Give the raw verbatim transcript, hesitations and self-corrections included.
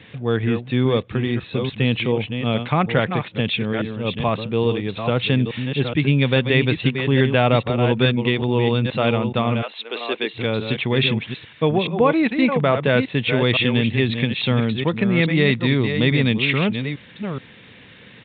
where he's due a pretty substantial uh, contract extension, or a possibility of such. And speaking of Ed Davis, he cleared that up a little bit and gave a little insight on Donovan's specific uh, situation. But what, what do you think about that situation and his concerns? What can the N B A do? Maybe an insurance?